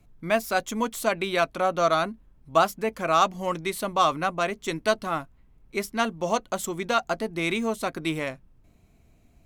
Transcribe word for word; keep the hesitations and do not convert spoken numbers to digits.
ਮੈਂ ਸੱਚਮੁੱਚ ਸਾਡੀ ਯਾਤਰਾ ਦੌਰਾਨ ਬੱਸ ਦੇ ਖ਼ਰਾਬ ਹੋਣ ਦੀ ਸੰਭਾਵਨਾ ਬਾਰੇ ਚਿੰਤਤ ਹਾਂ, ਇਸ ਨਾਲ ਬਹੁਤ ਅਸੁਵਿਧਾ ਅਤੇ ਦੇਰੀ ਹੋ ਸਕਦੀ ਹੈ।